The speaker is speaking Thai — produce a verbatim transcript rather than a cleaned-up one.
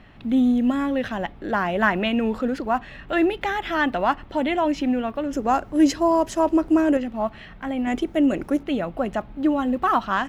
ดีมากเลยค่ะหลายหลายเมนูคือรู้สึกว่าเอ้ยไม่กล้าทานแต่ว่าพอได้ลองชิมดูเราก็รู้สึกว่าเอ้ยชอบชอบมากๆโดยเฉพาะอะไรนะที่เป็นเหมือนก๋วยเตี๋ยวก๋วยจั๊บยวนหรือเปล่าคะ